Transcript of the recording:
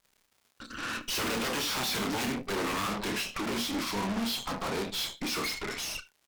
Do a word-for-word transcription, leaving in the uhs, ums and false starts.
Sobretot es fa servir per donar textures i formes a parets i sostres.